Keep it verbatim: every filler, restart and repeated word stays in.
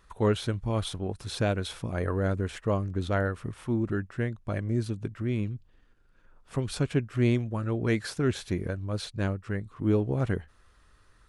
Of course, impossible to satisfy a rather strong desire for food or drink by means of the dream. From such a dream one awakes thirsty and must now drink real water.